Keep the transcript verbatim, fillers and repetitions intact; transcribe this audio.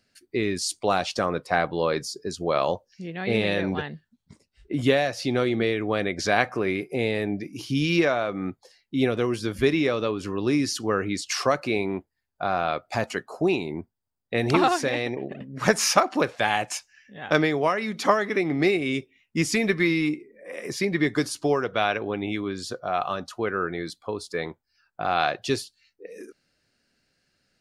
is splashed down the tabloids as well. You know, you and, made it when. Yes, you know, you made it when exactly. And he, um, you know, there was a video that was released where he's trucking uh, Patrick Queen, and he was oh, saying, yeah. "What's up with that? Yeah. I mean, why are you targeting me?" You seem to be seemed to be a good sport about it when he was uh, on Twitter and he was posting. Uh, just